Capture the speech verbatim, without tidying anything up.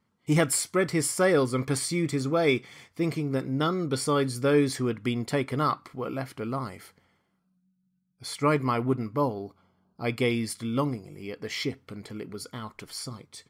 He had spread his sails and pursued his way, thinking that none besides those who had been taken up were left alive. Astride my wooden bowl, I gazed longingly at the ship until it was out of sight.